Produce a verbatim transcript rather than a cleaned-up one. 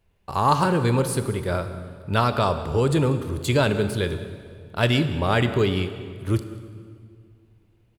ఆహార విమర్శకుడిగా, నాకా భోజనం రుచిగా అనిపించలేదు. అది మాడిపోయి, రు